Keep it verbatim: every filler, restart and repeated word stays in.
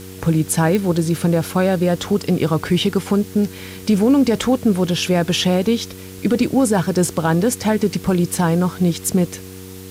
Polizei wurde sie von der Feuerwehr tot in ihrer Küche gefunden. Die Wohnung der Toten wurde schwer beschädigt. Über die Ursache des Brandes teilte die Polizei noch nichts mit.